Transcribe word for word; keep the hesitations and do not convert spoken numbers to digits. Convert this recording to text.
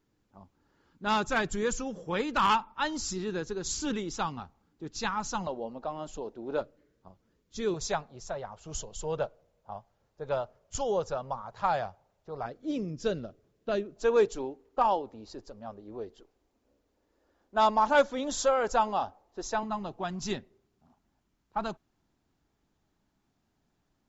好，那在主耶稣回答安息日的这个事例上啊，就加上了我们刚刚所读的，好，就像以赛亚书所说的，好，这个作者马太啊，就来印证了这位主到底是怎么样的一位主。那马太福音十二章啊，是相当的关键，他的